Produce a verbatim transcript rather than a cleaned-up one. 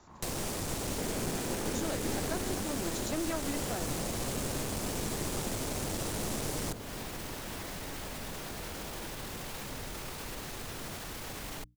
Джой, а как ты думаешь, чем я увлекаюсь?